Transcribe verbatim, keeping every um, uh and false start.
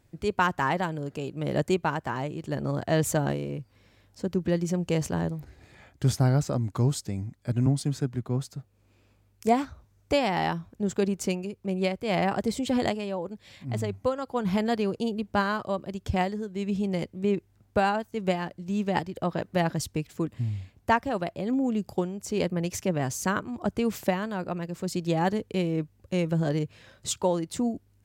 det er bare dig, der er noget galt med, eller det er bare dig et eller andet. Altså, øh, så du bliver ligesom gaslightet. Du snakker også om ghosting. Er du nogensinde selv blevet ghostet? Ja, det er jeg. Nu skal jeg lige tænke, men ja, det er jeg. Og det synes jeg heller ikke er i orden. Mm. Altså i bund og grund handler det jo egentlig bare om, at i kærlighed vil vi hinanden, vil, bør det være ligeværdigt og re- være respektfuldt. Mm. Der kan jo være alle mulige grunde til, at man ikke skal være sammen, og det er jo fair nok, og man kan få sit hjerte øh, øh, hvad hedder det, skåret i tu,